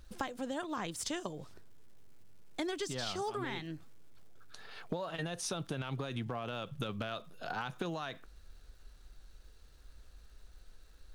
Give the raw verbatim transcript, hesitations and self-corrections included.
fight for their lives too. And they're just yeah, children. I mean, well, and that's something I'm glad you brought up about. I feel like